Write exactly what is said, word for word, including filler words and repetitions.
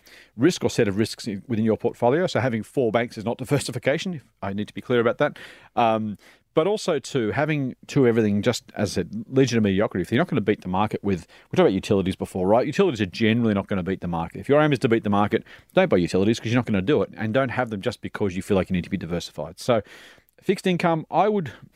risk or set of risks within your portfolio. So having four banks is not diversification. I need to be clear about that. Um, but also, too, having to everything, just as I said, legion of mediocrity. If you're not going to beat the market with, we talked about utilities before, right? Utilities are generally not going to beat the market. If your aim is to beat the market, don't buy utilities because you're not going to do it. And don't have them just because you feel like you need to be diversified. So fixed income, I would